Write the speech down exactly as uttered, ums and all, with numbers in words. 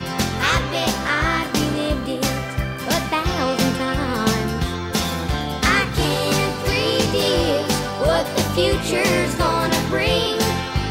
I bet I've relived it a thousand times. I can't predict what the future's gonna bring.